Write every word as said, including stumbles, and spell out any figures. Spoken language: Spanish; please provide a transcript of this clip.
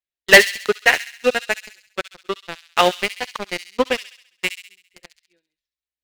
La dificultad de un ataque de fuerza bruta aumenta con el número de iteraciones.